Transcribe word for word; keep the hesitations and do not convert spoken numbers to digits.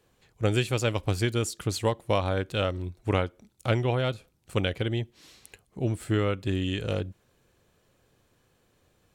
Und an sich, was einfach passiert ist, Chris Rock war halt, ähm, wurde halt angeheuert von der Academy, um für die äh,